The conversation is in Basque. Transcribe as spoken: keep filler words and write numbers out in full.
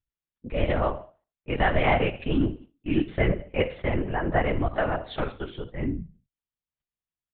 Gero, edabearekin hiltzen ez zen landare mota bat sortu zuten.